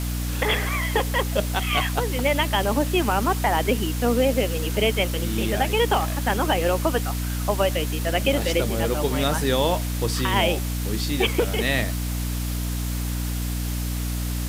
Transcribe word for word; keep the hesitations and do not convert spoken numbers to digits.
もしね、なんかあの欲しいも余ったらぜひ調布 エフエム にプレゼントにしていただけると畑野が喜ぶと覚えておいていただけると嬉しいなと思います。明日も喜びますよ。欲しいも、はい、美味しいですからね